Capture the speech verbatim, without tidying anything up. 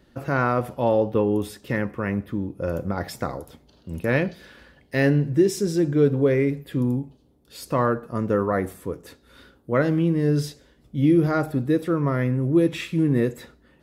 have all those camp rank to uh, maxed out, okay? And this is a good way to start on the right foot. What I mean is you have to determine which unit